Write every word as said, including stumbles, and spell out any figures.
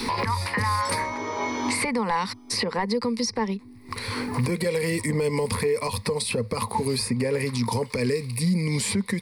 dans l'art. C'est dans l'art sur Radio Campus Paris. Deux galeries humainement très, Hortense, tu as parcouru ces galeries du Grand Palais. Dis-nous ce que